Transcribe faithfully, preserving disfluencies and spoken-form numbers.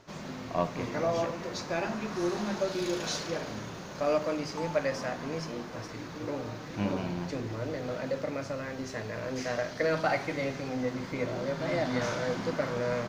Oke. Okay. Kalau untuk sekarang dikurung atau dilepas biarkan? Kalau kondisinya pada saat ini sih pasti dikurung. Hmm. Cuman memang ada permasalahan di sana antara kenapa akhirnya itu menjadi viral ya Pak ya? Ya itu karena